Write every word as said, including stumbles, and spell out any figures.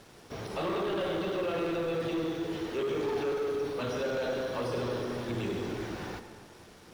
അതുകൊണ്ട് തന്നെ യുദ്ധത്തൊഴിലാളികളെ പറ്റി ഏറ്റവും കൂടുതൽ മനസ്സിലാക്കാൻ അവസരം കിട്ടിയത്.